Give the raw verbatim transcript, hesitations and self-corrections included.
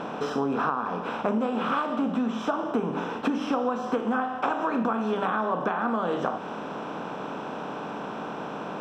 high. And they had to do something to show us that not everybody in Alabama is a